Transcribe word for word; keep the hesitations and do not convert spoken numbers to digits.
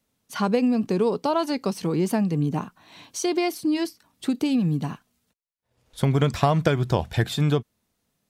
사백 명대로 떨어질 것으로 예상됩니다. 씨비에스 뉴스 조태임입니다. 정부는 다음 달부터 백신 접